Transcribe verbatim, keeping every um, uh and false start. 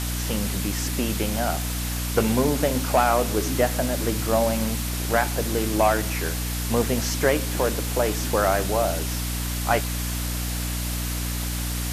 seemed to be speeding up. The moving cloud was definitely growing rapidly larger, moving straight toward the place where I was. I